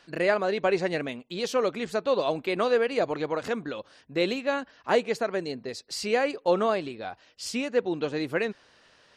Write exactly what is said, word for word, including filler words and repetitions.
Real Madrid, Paris Saint-Germain. Y eso lo eclipsa todo, aunque no debería, porque, por ejemplo, de Liga hay que estar pendientes. Si hay o no hay Liga. Siete puntos de diferencia.